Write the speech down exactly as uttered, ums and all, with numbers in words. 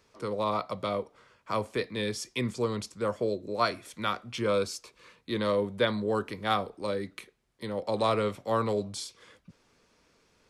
a lot about how fitness influenced their whole life, not just, you know, them working out. Like, you know, a lot of Arnold's